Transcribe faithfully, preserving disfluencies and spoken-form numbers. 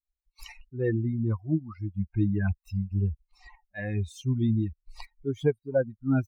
Les lignes rouges du pays a-t-il souligné. Le chef de la diplomatie